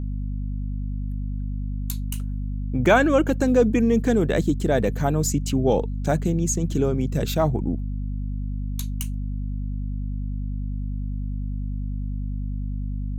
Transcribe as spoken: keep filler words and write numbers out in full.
Ganuwar katangar birnin Kano da ake kira da Kano City Wall ta kai nisan kilomita sha hudu.